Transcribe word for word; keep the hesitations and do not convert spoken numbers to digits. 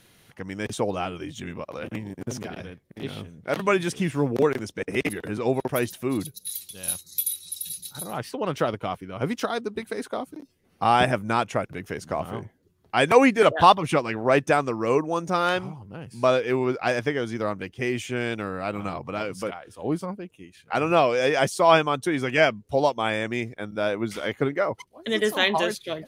I mean, they sold out of these Jimmy Butler. I mean, this guy. You know, everybody just keeps rewarding this behavior, his overpriced food. Yeah. I don't know. I still want to try the coffee, though. Have you tried the Big Face coffee? I have not tried Big Face coffee. No. I know he did a yeah. pop-up shop like right down the road one time. Oh, nice. But it was I think I was either on vacation or I don't know. But I but he's always on vacation. I don't know. I, I saw him on Twitter. He's like, yeah, pull up Miami, and uh, it was I couldn't go. And the design so does like